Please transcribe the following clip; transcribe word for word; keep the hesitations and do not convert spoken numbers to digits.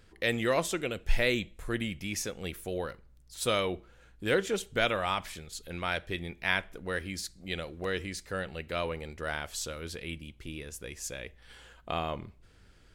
And you're also going to pay pretty decently for him. So they're just better options, in my opinion, at where he's, you know, where he's currently going in drafts. So his A D P, as they say. Um,